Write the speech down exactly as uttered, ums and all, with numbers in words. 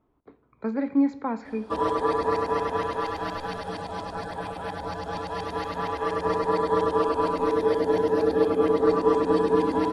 Поздравь меня с Пасхой.